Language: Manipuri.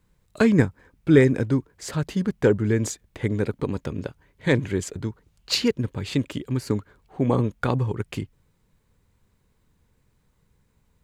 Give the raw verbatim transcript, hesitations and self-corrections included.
ꯑꯩꯅ ꯄ꯭ꯂꯦꯟ ꯑꯗꯨ ꯁꯥꯊꯤꯕ ꯇꯔꯕꯨꯂꯦꯟꯁ ꯊꯦꯡꯅꯔꯛꯄ ꯃꯇꯝꯗ ꯍꯦꯟ ꯔꯦꯁꯠ ꯑꯗꯨ ꯆꯦꯠꯅ ꯄꯥꯏꯁꯤꯟꯈꯤ ꯑꯃꯁꯨꯡ ꯍꯨꯃꯥꯡ ꯀꯥꯕ ꯍꯧꯔꯛꯈꯤ ꯫